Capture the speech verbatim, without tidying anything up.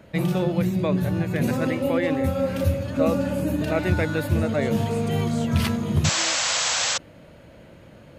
Into westbound, ano na nasa link po yan eh. So, natin five days muna tayo.